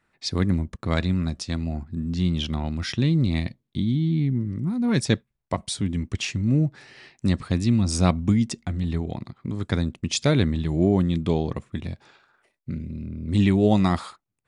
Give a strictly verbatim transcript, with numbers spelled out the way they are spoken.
Сегодня мы поговорим на тему денежного мышления и ну, давайте обсудим, почему необходимо забыть о миллионах. Ну, вы когда-нибудь мечтали о миллионе долларов или м, миллионах